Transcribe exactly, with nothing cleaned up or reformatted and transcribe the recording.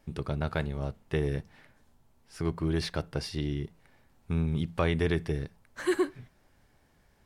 とか中にはあってすごく嬉しかったし、うん、いっぱい出れて